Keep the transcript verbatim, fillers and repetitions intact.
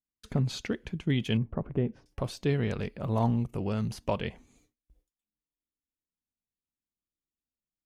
This constricted region propagates posteriorly along the worm's body.